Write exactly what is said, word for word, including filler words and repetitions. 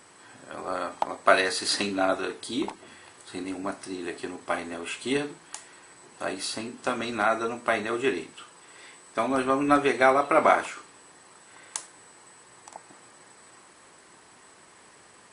ela, ela aparece sem nada aqui, sem nenhuma trilha aqui no painel esquerdo, tá? E sem também nada no painel direito. Então nós vamos navegar lá para baixo.